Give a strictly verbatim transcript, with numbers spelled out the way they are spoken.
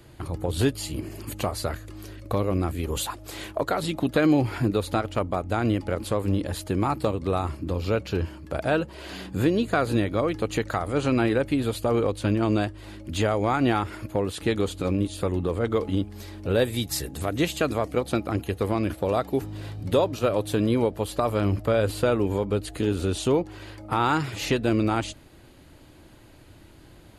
opozycji w czasach koronawirusa. Okazji ku temu dostarcza badanie pracowni Estymator dla do rzeczy kropka p l. Wynika z niego, i to ciekawe, że najlepiej zostały ocenione działania Polskiego Stronnictwa Ludowego i Lewicy. dwadzieścia dwa procent ankietowanych Polaków dobrze oceniło postawę P S L u wobec kryzysu, a siedemnaście procent